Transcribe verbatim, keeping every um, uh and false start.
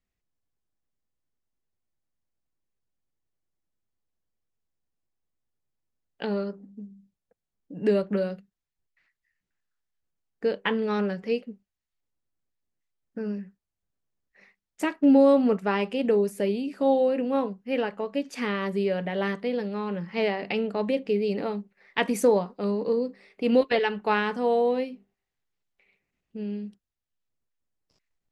Ờ, được được, cứ ăn ngon là thích. Ừ. Chắc mua một vài cái đồ sấy khô ấy đúng không? Hay là có cái trà gì ở Đà Lạt đấy là ngon à? Hay là anh có biết cái gì nữa không? Atiso à? Ừ ừ, thì mua về làm quà thôi. Ừ.